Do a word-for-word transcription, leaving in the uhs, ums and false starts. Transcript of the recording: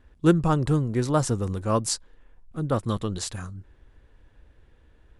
Limpang Tung is lesser than the gods, and doth not understand.